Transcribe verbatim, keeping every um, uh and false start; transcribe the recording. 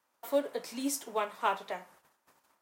suffered at least one heart attack.